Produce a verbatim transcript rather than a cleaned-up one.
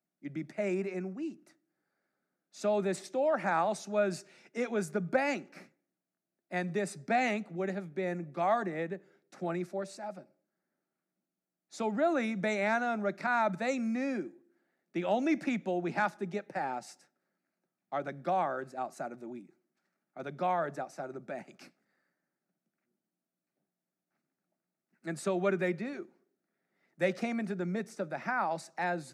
You'd be paid in wheat. So this storehouse was, it was the bank. And this bank would have been guarded twenty-four seven. So really, Baana and Rechab, they knew the only people we have to get past are the guards outside of the wheat, are the guards outside of the bank. And so what did they do? They came into the midst of the house as